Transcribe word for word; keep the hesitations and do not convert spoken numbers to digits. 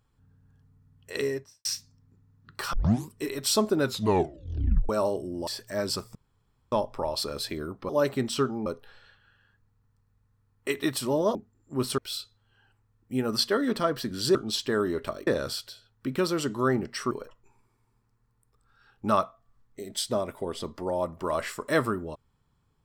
it's it's something that's no well as a thought process here, but like in certain, but it, it's a lot with certain, you know, the stereotypes exist, certain stereotypes exist because there's a grain of truth to it. Not, it's not, of course, a broad brush for everyone.